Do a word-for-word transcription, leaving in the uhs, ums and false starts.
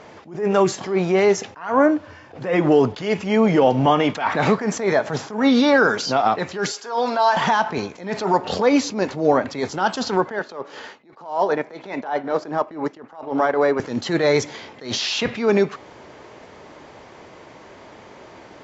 Within those three years, Aaron, they will give you your money back. Now, who can say that? For three years, uh-uh. if you're still not happy. And it's a replacement warranty. It's not just a repair. So you call, and if they can't diagnose and help you with your problem right away within two days, they ship you a new